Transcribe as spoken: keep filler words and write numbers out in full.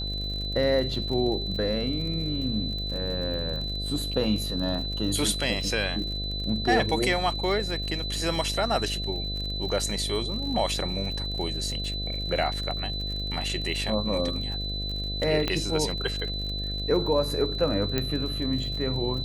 É, tipo, bem é, suspense, né? Aquele suspense, é. Um é, porque é uma coisa que não precisa mostrar nada. Tipo, Lugar Silencioso não mostra muita coisa, assim, tipo, gráfica, né? Mas te deixa uhum. muito agoniado. É, Esses, tipo, assim, eu prefiro. Eu gosto, eu também, eu prefiro filme de terror